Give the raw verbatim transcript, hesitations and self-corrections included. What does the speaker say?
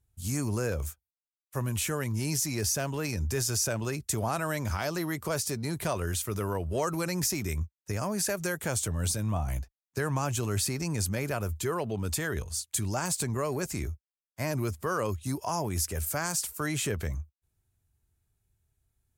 you live. From ensuring easy assembly and disassembly to honoring highly requested new colors for their award-winning seating, they always have their customers in mind. Their modular seating is made out of durable materials to last and grow with you. And with Burrow, you always get fast, free shipping.